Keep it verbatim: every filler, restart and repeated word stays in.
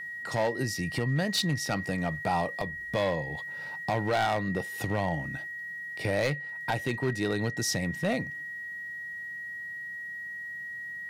recall Ezekiel mentioning something about a bow around the throne. Okay? I think we're dealing with the same thing.